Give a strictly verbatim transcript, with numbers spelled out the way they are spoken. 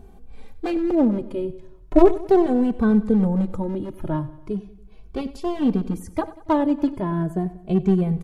Le monache portano i pantaloni come i frati, decide di scappare di casa e di